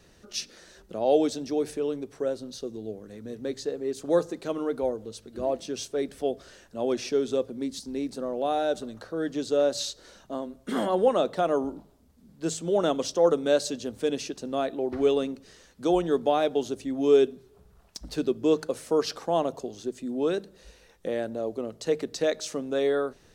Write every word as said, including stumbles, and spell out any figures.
But I always enjoy feeling the presence of the Lord. Amen. It makes it, it's worth it coming regardless. But God's just faithful and always shows up and meets the needs in our lives and encourages us. Um, I want to kind of, this morning I'm going to start a message and finish it tonight, Lord willing. Go in your Bibles, if you would, to the book of First Chronicles, if you would. And uh, we're going to take a text from there.